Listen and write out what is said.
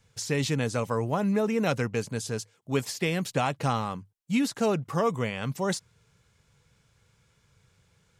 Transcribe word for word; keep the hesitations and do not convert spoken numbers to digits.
Cision has over one million other businesses with Stamps dot com. Use code PROGRAM for